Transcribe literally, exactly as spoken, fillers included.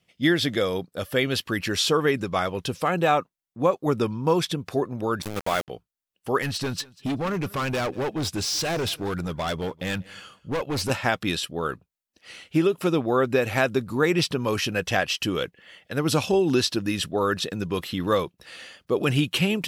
Years ago, a famous preacher surveyed the Bible to find out what were the most important words in the Bible. For instance, he wanted to find out what was the saddest word in the Bible and what was the happiest word. He looked for the word that had the greatest emotion attached to it, and there was a whole list of these words in the book he wrote. But when he came to